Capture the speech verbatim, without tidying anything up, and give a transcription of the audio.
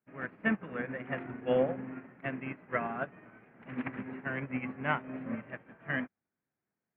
were simpler. They had the bowl and these rods, and you could turn these nuts, and you'd have to turn